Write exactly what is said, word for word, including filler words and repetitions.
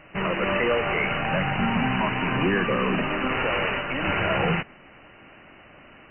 on the tailgate. That's fucking weirdos.